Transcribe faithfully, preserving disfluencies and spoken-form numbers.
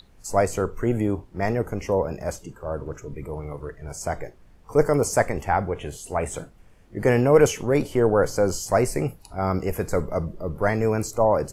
slicer, preview, manual control, and S D card, which we'll be going over in a second. Click on the second tab, which is slicer. You're going to notice right here where it says slicing, um, if it's a, a, a brand new install, it's